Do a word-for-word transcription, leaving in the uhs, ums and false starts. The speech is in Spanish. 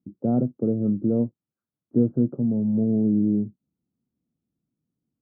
estar, por ejemplo, yo soy como muy,